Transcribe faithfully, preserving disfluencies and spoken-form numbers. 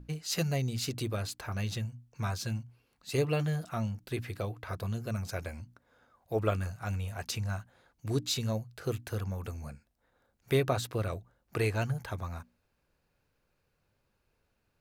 चेन्नाईनि सिटी बास थानायजों माजों जेब्लानो आं ट्रेफिकआव थाद'नो गोनां जादों, अब्लानो आंनि आथिंआ बुट सिङाव थोर-थोर मावदोंमोन। बे बासफोराव ब्रेकआनो थाबाङा।